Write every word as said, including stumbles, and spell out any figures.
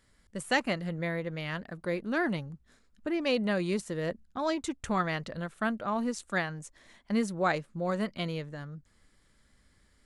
The second had married a man of great learning, but he made no use of it, only to torment and affront all his friends, and his wife more than any of them.